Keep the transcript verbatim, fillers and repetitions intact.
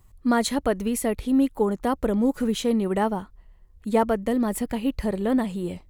माझ्या पदवीसाठी मी कोणता प्रमुख विषय निवडावा याबद्दल माझं काही ठरलं नाहीये.